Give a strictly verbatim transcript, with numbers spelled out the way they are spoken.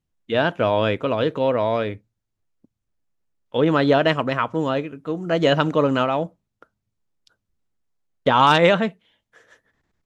Chết rồi, có lỗi với cô rồi. Ủa nhưng mà giờ đang học đại học luôn rồi, cũng đã về thăm cô lần nào đâu. Trời ơi,